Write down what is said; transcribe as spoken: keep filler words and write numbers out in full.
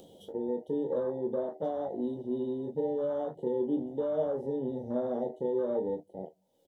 أي بقائه ذاك باللازم هاك يذكر